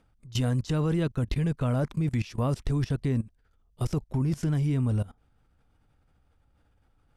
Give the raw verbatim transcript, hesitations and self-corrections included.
ज्यांच्यावर या कठीण काळात मी विश्वास ठेवू शकेन असं कुणीच नाहीये मला.